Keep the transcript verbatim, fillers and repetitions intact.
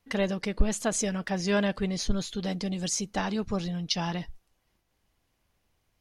Credo che questa sia un'occasione a cui nessuno studente universitario può rinunciare.